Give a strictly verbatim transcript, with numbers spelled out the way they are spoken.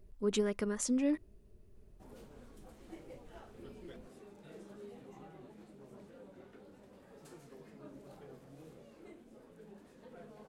Would you like a messenger?